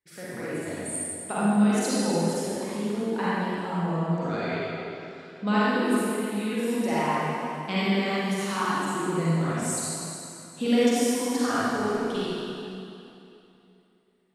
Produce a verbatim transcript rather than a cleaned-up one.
different reasons, but most of all, it's for the people I meet along the road. Michael is a beautiful dad and a man whose heart is bigger than most. He left his full-time corporate gig